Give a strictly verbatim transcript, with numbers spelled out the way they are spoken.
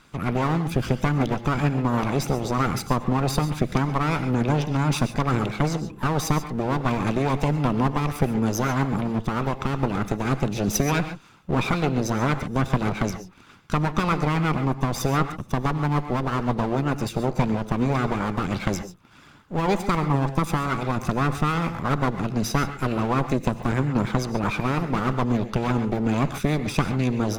اليوم في ختام اللقاء مع رئيس الوزراء سكوت موريسون في كامبرا أن لجنة شكلها الحزب أوصت بوضع آلية للنظر في المزاعم المتعلقة بالاعتداءات الجنسية وحل النزاعات داخل الحزب. كما قال جرينر أن التوصيات تضمنت وضع مدونة سلوك وطنية بأعضاء الحزب، ويذكر أنه ارتفع إلى ثلاثة عدد النساء اللواتي تتهمن حزب الأحرار بعدم القيام بما يكفي بشأن